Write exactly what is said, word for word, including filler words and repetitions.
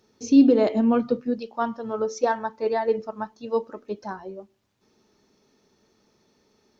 È molto più di quanto non lo sia il materiale informativo proprietario.